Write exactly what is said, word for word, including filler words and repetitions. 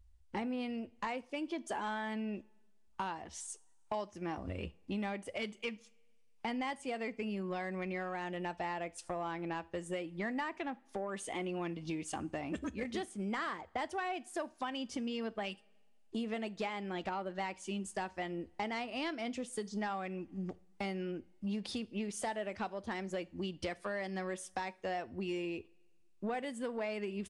I mean, I think it's on us ultimately. You know, it's it, it's, and that's the other thing you learn when you're around enough addicts for long enough is that you're not going to force anyone to do something. You're just not. That's why it's so funny to me with like, even again, like all the vaccine stuff. And, and I am interested to know, and, and you keep, you said it a couple times, like we differ in the respect that we, what is the way that you